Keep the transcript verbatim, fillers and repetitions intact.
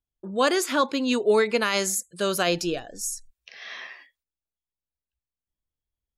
what is helping you organize those ideas?